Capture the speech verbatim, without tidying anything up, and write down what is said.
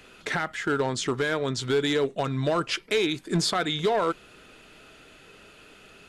captured on surveillance video on March eighth inside a yard